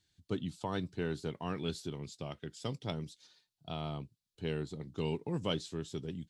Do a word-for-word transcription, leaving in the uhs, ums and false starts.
but you find pairs that aren't listed on StockX, sometimes um, pairs on GOAT or vice versa that you